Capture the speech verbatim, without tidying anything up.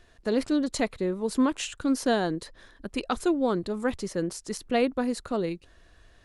The little detective was much concerned at the utter want of reticence displayed by his colleague.